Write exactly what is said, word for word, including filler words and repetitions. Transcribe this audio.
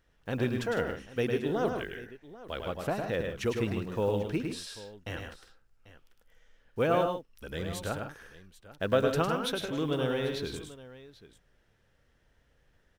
and in turn made it louder by what Fathead jokingly called Pete's amp. Well, the name stuck, and by the time such luminaries as